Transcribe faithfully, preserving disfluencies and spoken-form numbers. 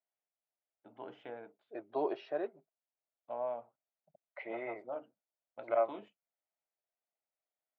الضوء الشارد. الضوء الشارد؟ آه. ما أوكي. تهزرش، ما لا. سمعتوش؟